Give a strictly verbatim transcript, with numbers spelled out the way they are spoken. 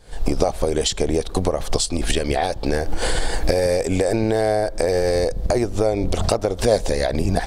إضافة إلى إشكاليات كبرى في تصنيف جامعاتنا، لأن أيضا بالقدر ذاته يعني نحن